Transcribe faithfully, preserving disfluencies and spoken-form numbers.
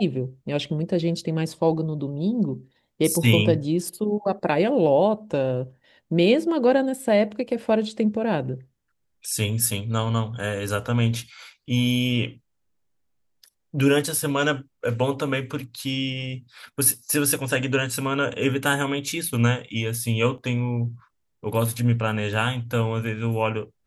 horrível. Eu acho que muita gente tem mais folga no domingo, e aí por conta Sim. disso a praia lota, mesmo agora nessa época que é fora de temporada. Sim, sim. Não, não, é exatamente. E durante a semana é bom também porque você- se você consegue durante a semana evitar realmente isso, né? E assim, eu tenho, eu gosto de me planejar, então às vezes eu olho